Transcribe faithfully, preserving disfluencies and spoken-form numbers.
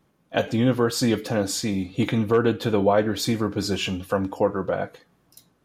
At the University of Tennessee, he converted to the wide receiver position from quarterback.